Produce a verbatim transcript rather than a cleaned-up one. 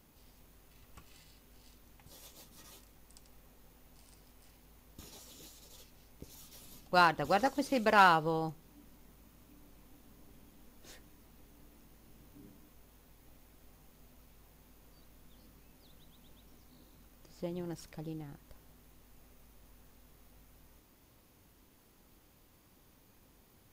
Guarda, guarda come sei bravo. Disegno una scalinata.